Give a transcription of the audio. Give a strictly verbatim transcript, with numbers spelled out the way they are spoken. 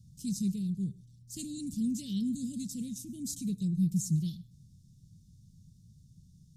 특히 재개하고 새로운 경제 안보 협의체를 출범시키겠다고 밝혔습니다.